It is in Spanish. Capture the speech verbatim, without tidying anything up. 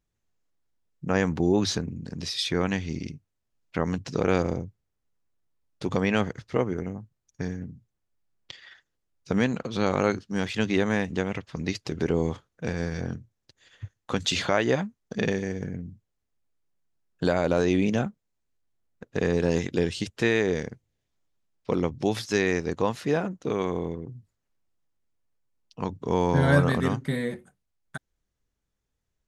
no hayan bugs en, en decisiones y realmente ahora tu camino es propio, ¿no? Eh, también, o sea, ahora me imagino que ya me, ya me respondiste, pero eh, con Chihaya, eh, la, la divina, eh, ¿la, la elegiste por los buffs de, de Confidant o, o, Tengo que o no, admitir no? que